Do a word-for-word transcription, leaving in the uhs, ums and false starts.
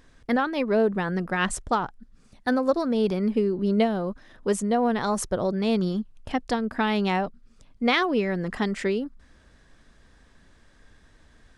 And on they rode round the grass plot. And the little maiden, who, we know, was no one else but old Nanny, kept on crying out, "Now we are in the country."